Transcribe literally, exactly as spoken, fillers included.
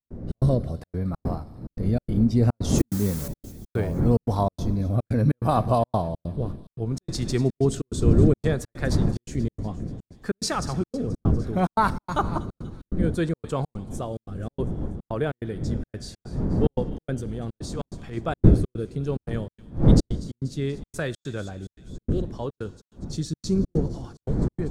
之后跑台北马的话，等于要迎接他的训练哦。对，如果不好好训练的话，可能没办法跑好、哦。哇，我们这期节目播出的时候，如果你现在才开始迎接训练的话，可能下场会跟我差不多。因为最近我状况很糟嘛，然后跑量也累积不太起来。不过不管怎么样，希望陪伴着所有的听众朋友一起迎接赛事的来临。很多的跑者其实经过哇，从五月